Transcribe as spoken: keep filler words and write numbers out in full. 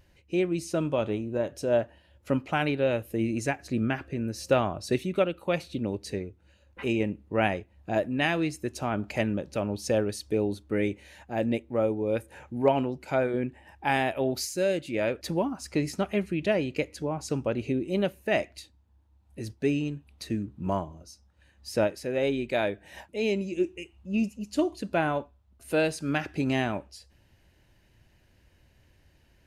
Here is somebody that uh, from planet Earth is actually mapping the stars. So if you've got a question or two, Ian, Ray, uh, now is the time. Ken McDonald, Sarah Spilsbury, uh, Nick Roworth, Ronald Cohen, uh, or Sergio to ask, because it's not every day you get to ask somebody who in effect has been to Mars. So so there you go. Ian, you, you, you talked about first mapping out